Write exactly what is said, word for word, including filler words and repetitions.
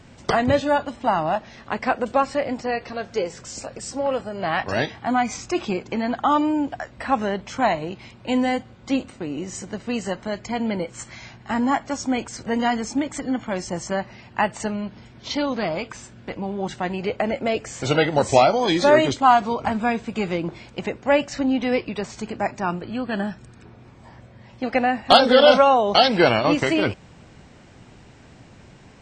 I measure out the flour, I cut the butter into kind of discs, slightly smaller than that, right. and I stick it in an uncovered tray in the deep freeze, the freezer, for ten minutes. And that just makes, then I just mix it in a processor, add some chilled eggs, a bit more water if I need it, and it makes... Does it make it more pliable? Easy, very just... pliable and very forgiving. If it breaks when you do it, you just stick it back down, but you're gonna... You're gonna have I'm a gonna, roll. I'm gonna, okay, you see, good.